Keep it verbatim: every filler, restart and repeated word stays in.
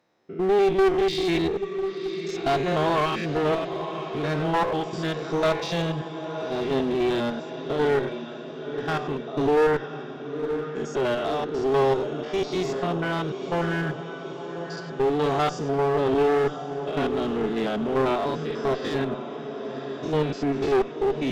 Read second book, Metamorphosis collection in the uh, other half of the lore. It's uh, there's a little keys coming around the corner. So we'll have some more uh, lore and under the uh, more uh, collection. Going through the